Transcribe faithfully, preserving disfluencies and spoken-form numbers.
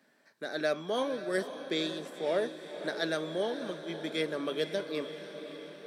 na alam mong worth paying for, na alam mong magbibigay ng magandang impact